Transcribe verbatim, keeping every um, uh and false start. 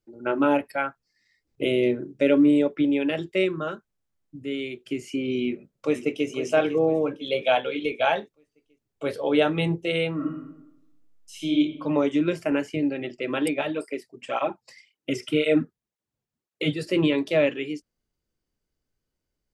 una marca, eh, pero mi opinión al tema de que si, pues de que si es algo legal o ilegal, pues obviamente, si como ellos lo están haciendo en el tema legal, lo que escuchaba es que ellos tenían que haber registrado